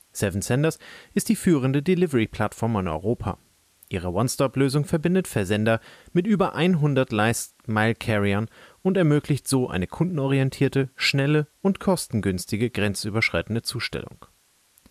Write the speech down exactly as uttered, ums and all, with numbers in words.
Seven Senders ist die führende Delivery-Plattform in Europa. Ihre One-Stop-Lösung verbindet Versender mit über hundert Last-Mile-Carriern und ermöglicht so eine kundenorientierte, schnelle und kostengünstige grenzüberschreitende Zustellung.